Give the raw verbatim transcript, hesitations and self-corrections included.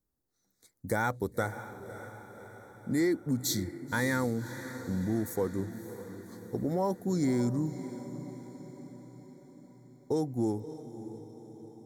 ga-apụta na-ekpuchi anyanwụ mgbe ụfọdụ. Okpomọkụ ga-eru ogo